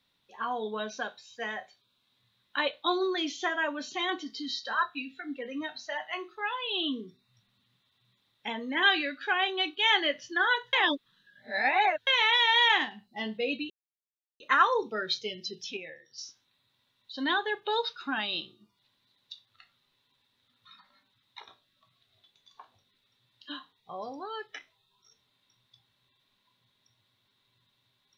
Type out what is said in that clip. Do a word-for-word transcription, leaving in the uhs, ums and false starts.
The owl was upset. I only said I was Santa to stop you from getting upset and crying. And now you're crying again. It's not fair. And baby owl burst into tears. So now they're both crying. Oh, look.